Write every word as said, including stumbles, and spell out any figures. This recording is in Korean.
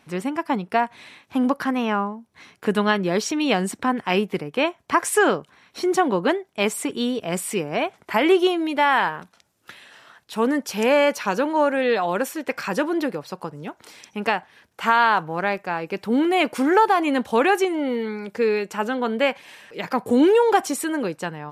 생각하니까 행복하네요. 그동안 열심히 연습한 아이들에게 박수! 신청곡은 에스이에스의 달리기입니다. 저는 제 자전거를 어렸을 때 가져본 적이 없었거든요. 그러니까 다 뭐랄까 이게 동네에 굴러다니는 버려진 그 자전거인데 약간 공룡같이 쓰는 거 있잖아요.